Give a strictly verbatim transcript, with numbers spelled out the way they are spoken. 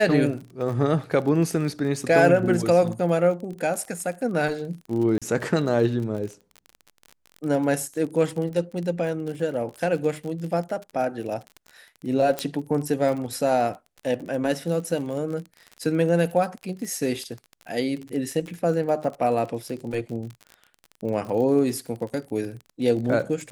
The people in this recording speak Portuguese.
Sério? Então, aham, acabou não sendo uma experiência tão Caramba, eles boa colocam assim. camarão com casca, é sacanagem. Foi sacanagem demais. Não, mas eu gosto muito da comida baiana no geral. Cara, eu gosto muito do vatapá de lá. E lá, tipo, quando você vai almoçar, é, é mais final de semana. Se eu não me engano, é quarta, quinta e sexta. Aí eles sempre fazem vatapá lá pra você comer com, com arroz, com qualquer coisa. E é muito Cara, gostoso.